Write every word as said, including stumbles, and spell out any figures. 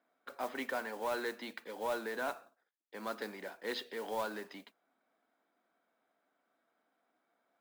Afrikan hegoaldetik hegoaldera ematen dira, ez hegoaldetik